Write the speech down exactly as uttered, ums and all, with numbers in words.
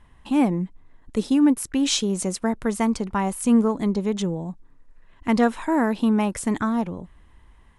him, the human species is represented by a single individual, and of her he makes an idol.